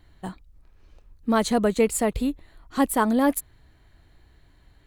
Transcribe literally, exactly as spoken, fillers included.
माझ्या बजेटसाठी हा चांगलाच